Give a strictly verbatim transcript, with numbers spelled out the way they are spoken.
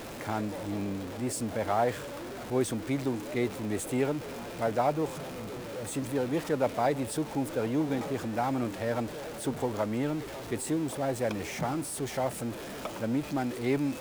kann in diesen Bereich, wo es um Bildung geht, investieren, weil dadurch sind wir wirklich dabei, die Zukunft der jugendlichen Damen und Herren zu programmieren, beziehungsweise eine Chance zu schaffen, damit man eben